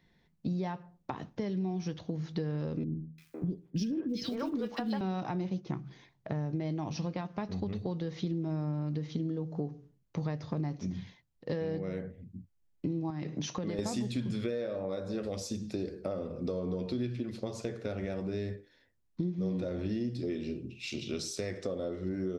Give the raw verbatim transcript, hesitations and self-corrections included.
il y a pas tellement, je trouve, de... Je regarde surtout de films euh, américains. Euh, mais non, je regarde pas trop, mm-hmm. trop de films, euh, de films locaux, pour être honnête. Euh, ouais. Ouais, je connais mais pas si beaucoup. Tu devais, on va dire, en citer un, dans, dans tous les films français que tu as regardés mm-hmm. dans ta vie, je, je, je sais que tu en as vu